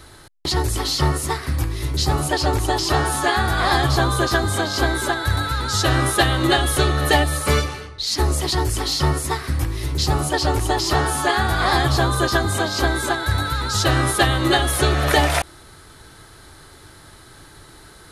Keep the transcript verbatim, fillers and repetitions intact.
Szansa, szansa, szansa, szansa, szansa, szansa, szansa, szansa, szansa na sukces. Szansa, szansa, szansa, szansa, szansa, szansa, szansa, szansa, szansa, szansa na sukces.